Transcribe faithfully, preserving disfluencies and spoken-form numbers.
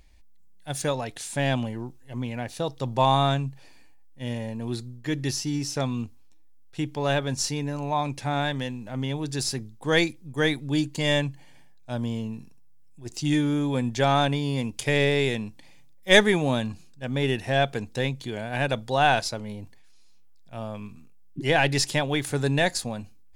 I felt like family. I mean, I felt the bond, and it was good to see some people I haven't seen in a long time. And I mean, it was just a great, great weekend. I mean, with you and Johnny and Kay and everyone that made it happen. Thank you. I had a blast. I mean, um, yeah, I just can't wait for the next one.